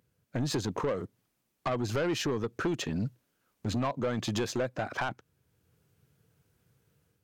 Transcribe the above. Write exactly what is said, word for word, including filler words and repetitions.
and this is a quote, "I was very sure that Putin was not going to just let that happen.